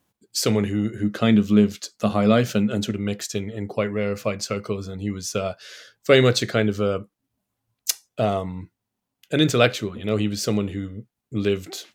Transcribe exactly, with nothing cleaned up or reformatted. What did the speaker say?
someone who who kind of lived the high life and, and sort of mixed in, in quite rarefied circles. And he was uh, very much a kind of a um, an intellectual. You know, he was someone who lived